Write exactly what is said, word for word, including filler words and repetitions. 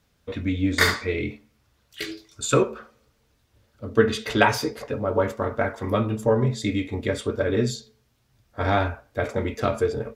to be using a, a soap, a British classic that my wife brought back from London for me. See if you can guess what that is. Aha, that's gonna be tough, isn't it?